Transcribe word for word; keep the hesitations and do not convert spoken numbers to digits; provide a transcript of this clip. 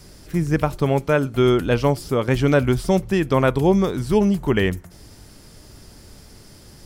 Directrice départementale de l'Agence régionale de santé dans la Drôme, Zour Nicolet.